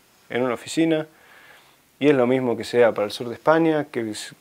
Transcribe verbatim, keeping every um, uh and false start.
en una oficina, y es lo mismo que sea para el sur de España, que